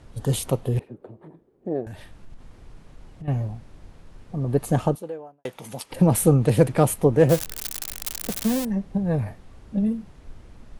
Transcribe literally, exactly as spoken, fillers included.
でしたというか、ええ、ええ、あの別に外れはないと思ってますんで、ガストで。ええ、